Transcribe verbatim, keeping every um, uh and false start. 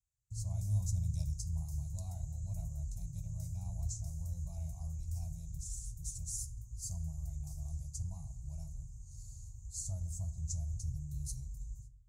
So I knew I was going to get it tomorrow. I'm like, well, all right, well, whatever. I can't get it right now. Why should I worry about it? I already have it. It's, it's just somewhere right now that I'll get tomorrow. Whatever. Started fucking jamming to the music.